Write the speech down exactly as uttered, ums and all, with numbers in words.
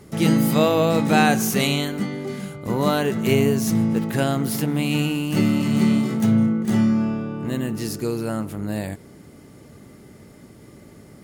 Looking for by saying what it is that comes to me, and then it just goes on from there.